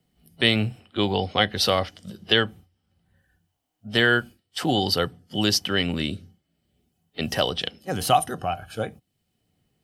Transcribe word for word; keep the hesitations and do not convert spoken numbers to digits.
Bing, Google, Microsoft, their their tools are blisteringly intelligent. Yeah, they're software products, right?